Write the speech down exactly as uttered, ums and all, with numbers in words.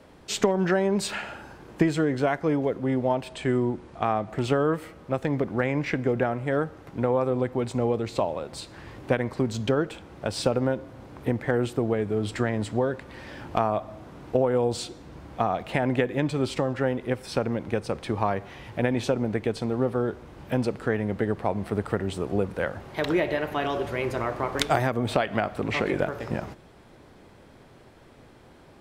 Storm drains. These are exactly what we want to uh, preserve. Nothing but rain should go down here. No other liquids, no other solids. That includes dirt, as sediment impairs the way those drains work. Uh, oils uh, can get into the storm drain if sediment gets up too high, and any sediment that gets in the river ends up creating a bigger problem for the critters that live there. Have we identified all the drains on our property? I have a site map that'll show okay, you that. Perfect. Yeah.